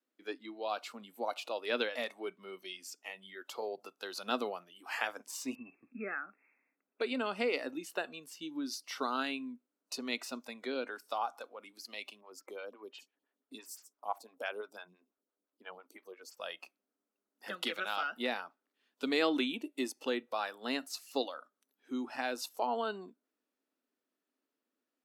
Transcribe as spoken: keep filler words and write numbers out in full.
that you watch when you've watched all the other Ed Wood movies and you're told that there's another one that you haven't seen. Yeah. But, you know, hey, at least that means he was trying to make something good or thought that what he was making was good, which is often better than, you know, when people are just like, have Don't given up. Fuck. Yeah. The male lead is played by Lance Fuller, who has fallen